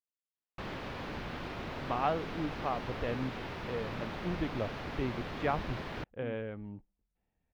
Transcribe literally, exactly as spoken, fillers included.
meget ud fra, hvordan øh, han udvikler David Jassy. Øh,